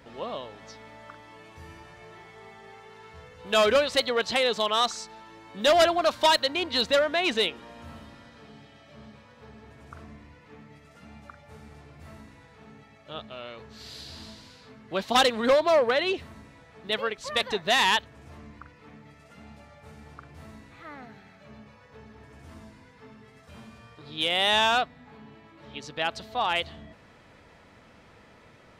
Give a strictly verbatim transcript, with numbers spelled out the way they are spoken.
the world. No, don't send your retainers on us. No, I don't want to fight the ninjas. They're amazing. Uh-oh. We're fighting Ryoma already? Never expected that. Yeah. He's about to fight.